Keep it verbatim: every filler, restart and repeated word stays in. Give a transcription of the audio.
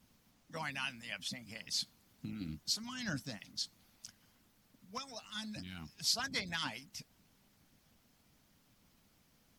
going on in the Epstein case. Hmm. Some minor things. Well, on yeah. Sunday night,